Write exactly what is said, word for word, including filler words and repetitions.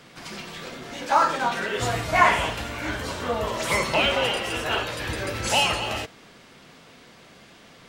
Keep talking on it. Yes! Survival!